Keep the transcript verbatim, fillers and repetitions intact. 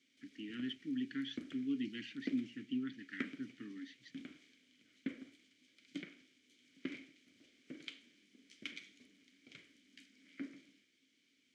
Actividades Públicas tuvo diversas iniciativas de carácter progresista.